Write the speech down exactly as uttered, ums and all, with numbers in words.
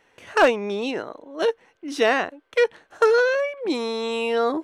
Hi, Meal. Jack. Hi, Meal.